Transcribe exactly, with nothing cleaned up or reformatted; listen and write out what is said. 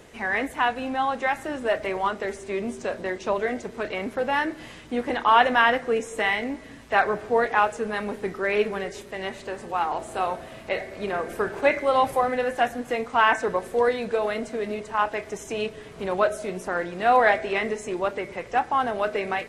Parents have email addresses that they want their students, to, their children to put in for them. You can automatically send that report out to them with the grade when it's finished as well. So, it, you know, for quick little formative assessments in class or before you go into a new topic to see, you know, what students already know, or at the end to see what they picked up on and what they might